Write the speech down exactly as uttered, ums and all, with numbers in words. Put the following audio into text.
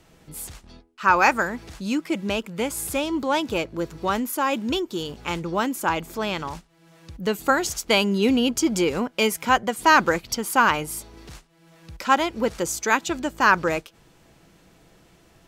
However, you could make this same blanket with one side minky and one side flannel. The first thing you need to do is cut the fabric to size. Cut it with the stretch of the fabric